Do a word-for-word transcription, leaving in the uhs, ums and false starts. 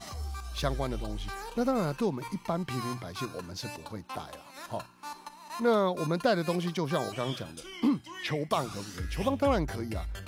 相关的东西。那当然对我们一般平民百姓我们是不会带啦、哦、那我们带的东西就像我刚刚讲的球棒可不可以？球棒当然可以啊，